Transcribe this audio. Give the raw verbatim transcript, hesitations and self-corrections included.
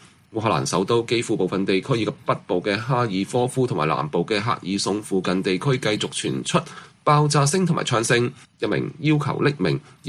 烏克蘭首都基輔部分地區以及北部嘅哈爾科夫同埋南部嘅赫爾松附近地區繼續傳出爆炸聲同埋槍聲。一名要求匿名